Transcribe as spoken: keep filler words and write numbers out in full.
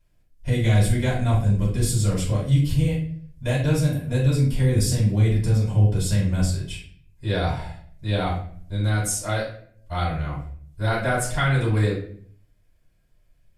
hey guys, we got nothing, but this is our squad. You can't, that doesn't, that doesn't carry the same weight. It doesn't hold the same message. Yeah. Yeah. And that's, I, I don't know. That, that's kind of the way it,